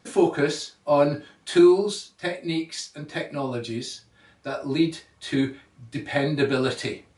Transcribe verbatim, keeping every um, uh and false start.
Focus on tools, techniques and technologies that lead to dependability.